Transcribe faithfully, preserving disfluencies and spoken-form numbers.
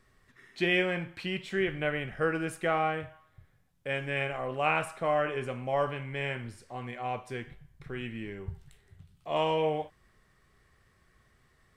Jalen Petrie. I've never even heard of this guy. And then our last card is a Marvin Mims on the Optic preview. Oh,